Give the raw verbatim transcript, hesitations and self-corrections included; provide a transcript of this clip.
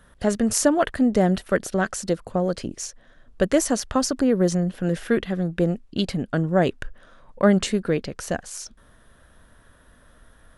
It has been somewhat condemned for its laxative qualities, but this has possibly arisen from the fruit having been eaten unripe, or in too great excess.